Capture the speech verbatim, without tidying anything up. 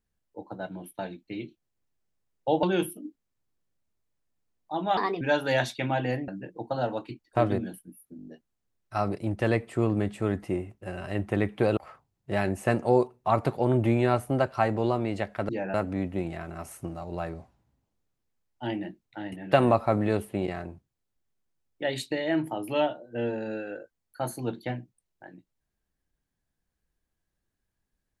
O kadar nostaljik değil. Ovalıyorsun. Ama yani, biraz da yaş kemale erince o kadar vakit kaybetmiyorsun üstünde. Abi intellectual maturity, e, entelektüel, yani sen o artık onun dünyasında kaybolamayacak kadar yani, büyüdün yani aslında olay bu. Aynen, aynen. Cidden bakabiliyorsun yani. Ya işte en fazla e, kasılırken hani